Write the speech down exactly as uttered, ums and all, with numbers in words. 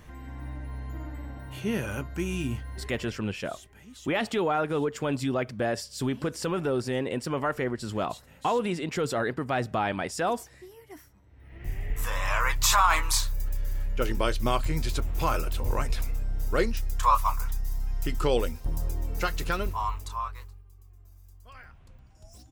Here be sketches from the show. We asked you a while ago which ones you liked best, so we put some of those in and some of our favorites as well. All of these intros are improvised by myself. There it chimes. Judging by its marking, just a pilot, all right. Range? twelve hundred. Keep calling. Tractor cannon? On target.